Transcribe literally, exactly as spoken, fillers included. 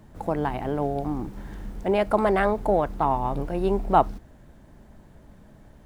คนหลายอารมณ์อันนี้ก็มานั่งโกรธต่อมันก็ยิ่งแบบ